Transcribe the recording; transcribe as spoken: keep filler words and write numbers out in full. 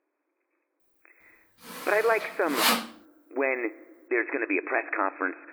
But I'd like some when there's going to be a press conference